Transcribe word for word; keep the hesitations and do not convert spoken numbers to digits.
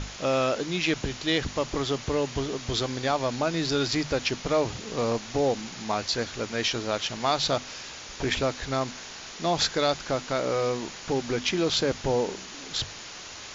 Uh, nižje pri tleh pa pravzaprav bo, bo zamenjava manj izrazita, čeprav uh, bo malce hladnejša zračna masa prišla k nam. No, skratka, ka, uh, pooblačilo se je po